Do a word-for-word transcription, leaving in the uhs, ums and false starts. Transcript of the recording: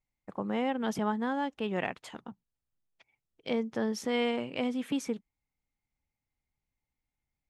A comer, no hacía más nada que llorar, chama. Entonces es difícil.